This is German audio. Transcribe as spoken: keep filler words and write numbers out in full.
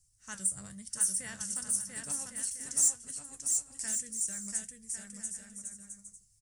Hat es aber nicht. Das Pferd fand das Pferd überhaupt nicht gut. Kann natürlich nicht sagen, was